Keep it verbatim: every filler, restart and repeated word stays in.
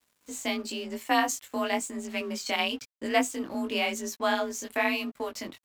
to send you the first four lessons of English Jade, the lesson audios as well as the very important